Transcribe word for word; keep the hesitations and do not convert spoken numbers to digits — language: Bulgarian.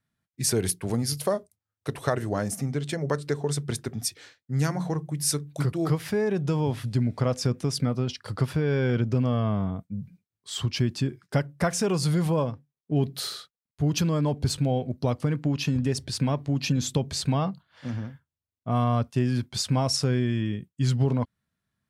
и са арестувани за това, като Харви Лайнстейн, да речем, обаче те хора са престъпници. Няма хора, които са... Които... Какъв е реда в демокрацията, смяташ? Какъв е реда на случаите? Как, как се развива от получено едно писмо оплакване, получени десет писма, получени сто писма, uh-huh. а, тези писма са и избор на